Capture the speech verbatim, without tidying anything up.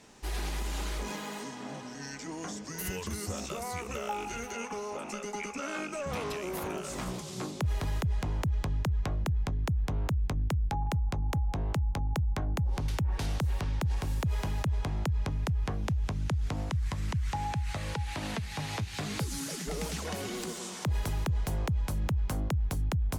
Forza Nacional. D J Fran.